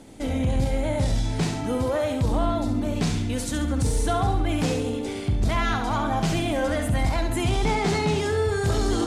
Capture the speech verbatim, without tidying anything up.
Yeah, the way you hold me used to console me. Now all I feel is the emptiness.